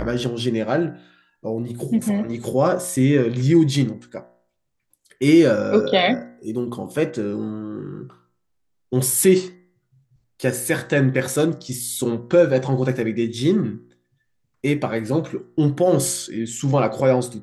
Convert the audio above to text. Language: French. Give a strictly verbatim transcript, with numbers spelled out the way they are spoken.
la magie en général, on y croit, enfin, on y croit, c'est euh, lié au djinn en tout cas. Et, euh, Ok. et donc en fait, euh, on, on sait qu'il y a certaines personnes qui sont, peuvent être en contact avec des djinns. Et par exemple, on pense, et souvent la croyance de